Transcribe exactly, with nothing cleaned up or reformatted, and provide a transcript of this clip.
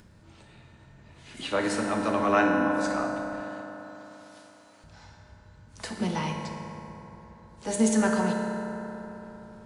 Ich war gestern Abend dann noch allein im Ausgrab. Tut mir leid. Das nächste Mal komme ich...